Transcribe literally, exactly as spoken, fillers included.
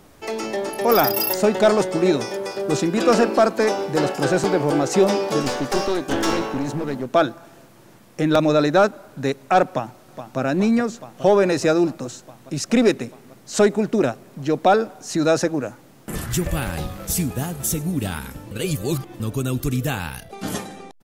Hola, soy Carlos Pulido. Los invito a ser parte de los procesos de formación del Instituto de Cultura y Turismo de Yopal, en la modalidad de ARPA, para niños, jóvenes y adultos. Inscríbete. Soy Cultura. Yopal, Ciudad Segura. Yopal, Ciudad Segura. Reebok, no con autoridad.